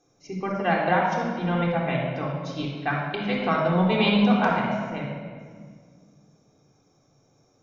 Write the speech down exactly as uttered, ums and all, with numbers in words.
Si porterà il braccio fino a metà petto, circa, effettuando un movimento ad S.